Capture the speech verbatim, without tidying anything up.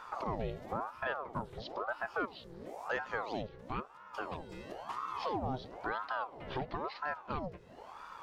He was brought up.